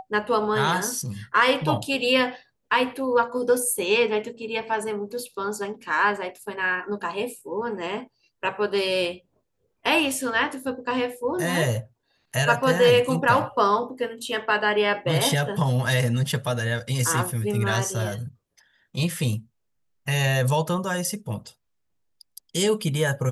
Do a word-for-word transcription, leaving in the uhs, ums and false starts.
na tua Ah, manhã. sim. Aí tu Bom, queria, aí tu acordou cedo, aí tu queria fazer muitos pães lá em casa, aí tu foi na, no Carrefour, né? Pra poder. É isso, né? Tu foi pro Carrefour, né? é, era Pra até aí. poder comprar Então, o pão, porque não tinha padaria não tinha aberta. pão, é, não tinha padaria. Esse foi Ave muito Maria. engraçado. Enfim, é, voltando a esse ponto. Eu queria